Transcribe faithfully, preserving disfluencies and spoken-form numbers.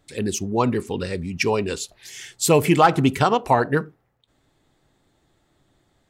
And it's wonderful to have you join us. So if you'd like to become a partner,